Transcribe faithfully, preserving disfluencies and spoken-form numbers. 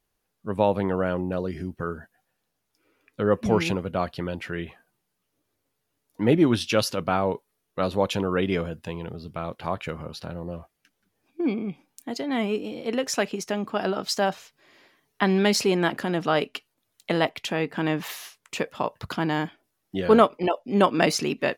revolving around Nellie Hooper, or a portion mm. of a documentary. Maybe it was just about, I was watching a Radiohead thing and it was about talk show host. I don't know. Hmm. I don't know. It looks like he's done quite a lot of stuff, and mostly in that kind of like electro kind of trip hop kind of, yeah. Well, not, not, not mostly, but